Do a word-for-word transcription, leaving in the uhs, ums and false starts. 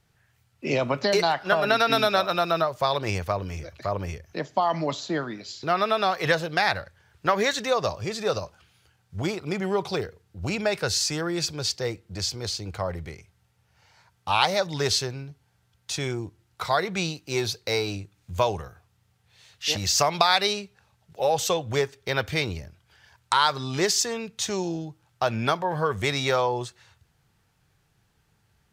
Yeah, but they're it, not. No, no, no, no, no, no, no, no, no, no. Follow me here. Follow me here. Follow me here. They're far more serious. No, no, no, no. It doesn't matter. No, here's the deal, though. Here's the deal, though. We let me be real clear. We make a serious mistake dismissing Cardi B. I have listened to Cardi B is a voter. She's yeah. somebody also with an opinion. I've listened to a number of her videos.